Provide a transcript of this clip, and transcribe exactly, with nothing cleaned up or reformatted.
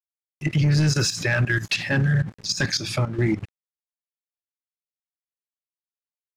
It uses a standard tenor saxophone reed.